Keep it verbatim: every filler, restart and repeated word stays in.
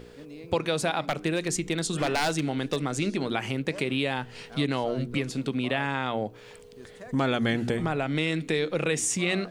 Porque, o sea, a partir de que sí tiene sus baladas y momentos más íntimos, la gente quería, you know, un Pienso en tu mirada o... Malamente. Malamente. Recién